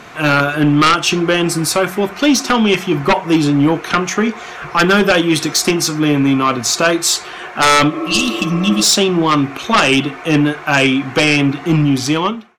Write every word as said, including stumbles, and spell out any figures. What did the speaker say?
uh, and marching bands and so forth. Please tell me if you've got these in your country. I know they're used extensively in the United States. Um, I have never seen one played in a band in New Zealand.